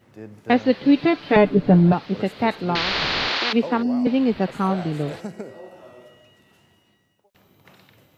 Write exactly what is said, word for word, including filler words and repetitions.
Did, uh... As the Twitter thread is unlocked with a tab lock, we'll be summarizing his account below.